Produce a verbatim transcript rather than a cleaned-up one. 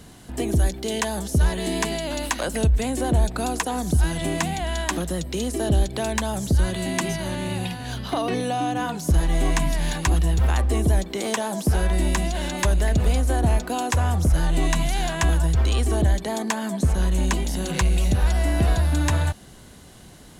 Things I did, I'm sorry. For the pains that I caused, I'm sorry. For the deeds that I done, I'm sorry. Oh Lord, I'm sorry. For the bad things I did, I'm sorry. For the pains that I caused, I'm sorry. For the deeds that I done, I'm sorry. sorry.